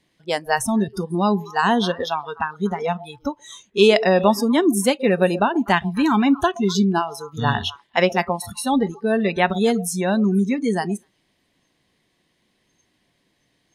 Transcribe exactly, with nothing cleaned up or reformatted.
Organisation de tournois au village, j'en reparlerai d'ailleurs bientôt. Et euh, bon, Sonia me disait que le volleyball est arrivé en même temps que le gymnase au village, mmh. avec la construction de l'école Gabrielle Dionne au milieu des années